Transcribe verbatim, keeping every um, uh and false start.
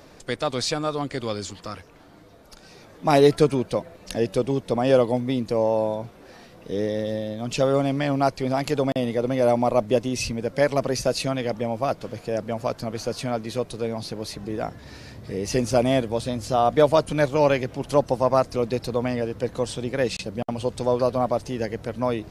Aspettato e sei andato anche tu ad esultare. Ma hai detto tutto, hai detto tutto, ma io ero convinto, eh, non ci avevo nemmeno un attimo, anche domenica, domenica eravamo arrabbiatissimi per la prestazione che abbiamo fatto, perché abbiamo fatto una prestazione al di sotto delle nostre possibilità, eh, senza nervo, senza... abbiamo fatto un errore che purtroppo fa parte, l'ho detto domenica, del percorso di crescita, abbiamo sottovalutato una partita che per noi